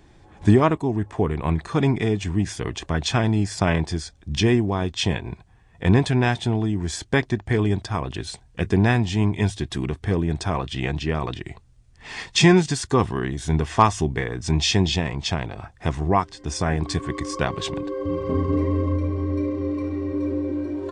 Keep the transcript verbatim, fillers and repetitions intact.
The article reported on cutting-edge research by Chinese scientist J Y Chen, an internationally respected paleontologist at the Nanjing Institute of Paleontology and Geology. Chen's discoveries in the fossil beds in Xinjiang, China, have rocked the scientific establishment.